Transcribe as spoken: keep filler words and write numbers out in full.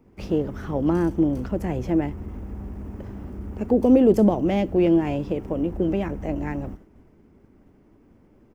เคกับเขามากมึงเข้าใจใช่ไหมแต่กูก็ไม่รู้จะบอกแม่กูยังไงเหตุผลที่กูไม่อยากแต่งงานกับ